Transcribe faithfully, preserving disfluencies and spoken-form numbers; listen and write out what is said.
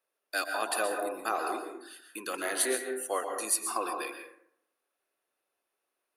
an hotel in Bali, Indonesia for this holiday.